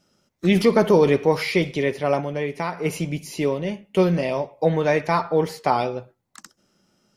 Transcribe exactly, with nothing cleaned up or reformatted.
Il giocatore può scegliere tra la modalità Esibizione, Torneo o modalità All-Star.